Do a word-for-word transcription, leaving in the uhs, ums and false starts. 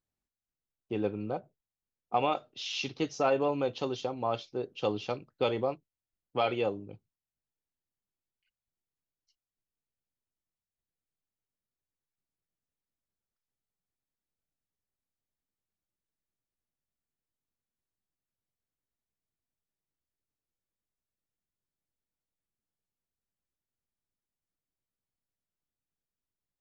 gelirinden. Ama şirket sahibi olmaya çalışan, maaşlı çalışan gariban vergi alınıyor.